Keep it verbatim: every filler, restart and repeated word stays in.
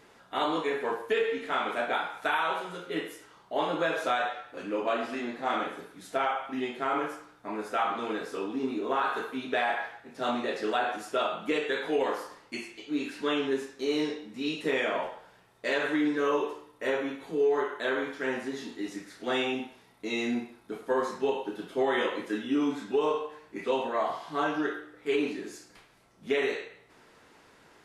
I'm looking for fifty comments. I've got thousands of hits on the website, but nobody's leaving comments. If you stop leaving comments, I'm going to stop doing it. So leave me lots of feedback and tell me that you like the stuff. Get the course. It's, we explain this in detail. Every note, every chord, every transition is explained in the first book, the tutorial. It's a huge book. It's over a hundred pages. Get it.